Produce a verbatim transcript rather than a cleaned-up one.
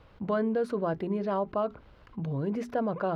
बंद सुवातींनी रावपाक भंय दिसता म्हाका.